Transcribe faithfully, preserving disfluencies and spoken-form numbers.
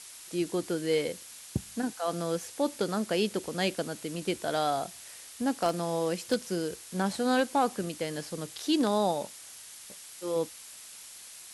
っていうことで、なんかあの、スポットなんかいいとこないかなって見てたら、なんかあの、一つ、ナショナルパークみたいな、その木の、えっと